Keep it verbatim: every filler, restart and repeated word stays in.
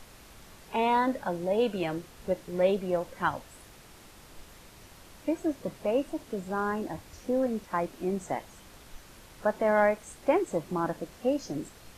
and a labium with labial palps. This is the basic design of chewing-type insects, but there are extensive modifications